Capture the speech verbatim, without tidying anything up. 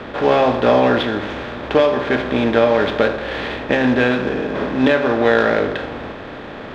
twelve dollars or twelve or fifteen dollars, but and uh, never wear out.